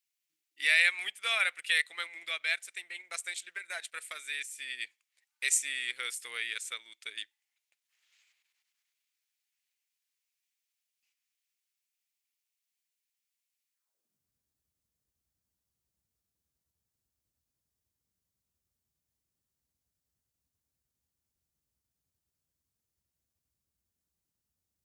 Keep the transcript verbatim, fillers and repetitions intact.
E aí é muito da hora, porque como é um mundo aberto, você tem bem bastante liberdade pra fazer esse, esse hustle aí, essa luta aí.